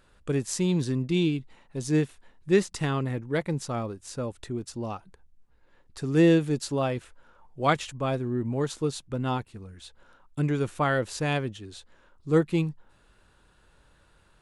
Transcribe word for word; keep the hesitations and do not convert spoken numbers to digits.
but it seems indeed as if this town had reconciled itself to its lot, to live its life watched by the remorseless binoculars, under the fire of savages, lurking